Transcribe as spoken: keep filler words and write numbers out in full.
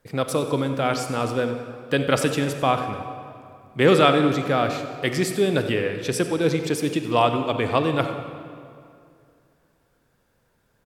tak napsal komentář s názvem Ten prasečinec páchne. V jeho závěru říkáš, existuje naděje, že se podaří přesvědčit vládu, aby haly na